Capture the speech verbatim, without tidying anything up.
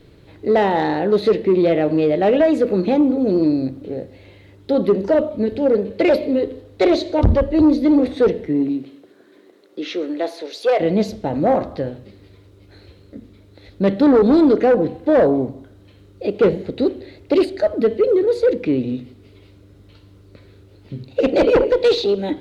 la, lo circulaire au mie de la glaise, cum hen un, tot din cap, mi torn tres, tres cap de penis de mult circul. Deci la sorcière n'est pas mortă. Mais tout le monde qui a eu peur. Et que tout, tres cap de penis de mult circul. E ne repete și mă.